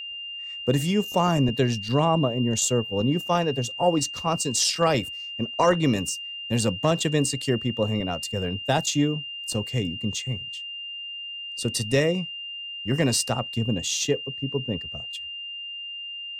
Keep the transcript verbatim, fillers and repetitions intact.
But if you find that there's drama in your circle and you find that there's always constant strife and arguments, there's a bunch of insecure people hanging out together. And if that's you, it's okay. You can change. So today, you're going to stop giving a shit what people think about you.